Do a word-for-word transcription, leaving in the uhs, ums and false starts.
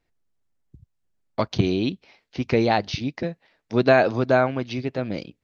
Ok, fica aí a dica. Vou dar, vou dar uma dica também.